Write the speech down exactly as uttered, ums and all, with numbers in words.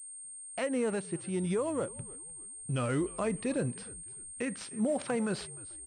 Any other city in Europe? No, I didn't. It's more famous